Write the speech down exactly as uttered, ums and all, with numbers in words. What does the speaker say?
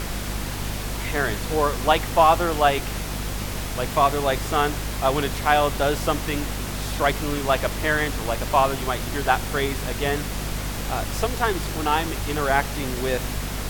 parents, or like father, like like father, like son. Uh, when a child does something strikingly like a parent or like a father, you might hear that phrase again. Uh, sometimes when I'm interacting with